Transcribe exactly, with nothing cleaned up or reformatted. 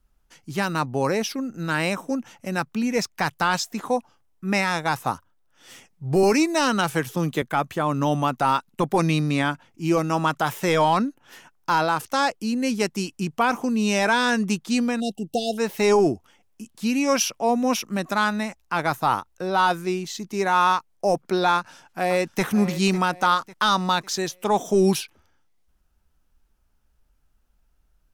για να μπορέσουν να έχουν ένα πλήρες κατάστοιχο με αγαθά. Μπορεί να αναφερθούν και κάποια ονόματα τοπονύμια ή ονόματα θεών, αλλά αυτά είναι γιατί υπάρχουν ιερά αντικείμενα του τάδε θεού. Κυρίως όμως μετράνε αγαθά, λάδι, σιτηρά, όπλα, ε, τεχνουργήματα, άμαξες, τροχούς.